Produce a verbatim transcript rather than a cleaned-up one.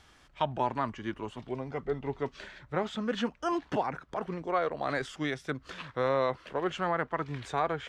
Habar n-am ce titlu o să pun încă, pentru că vreau să mergem în parc. Parcul Nicolae Romanescu este uh, probabil cel mai mare parc din țară și